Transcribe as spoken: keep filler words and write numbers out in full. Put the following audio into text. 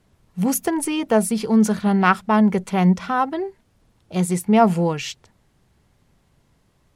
Wussten Sie, dass sich unsere Nachbarn getrennt haben? Es ist mir wurscht.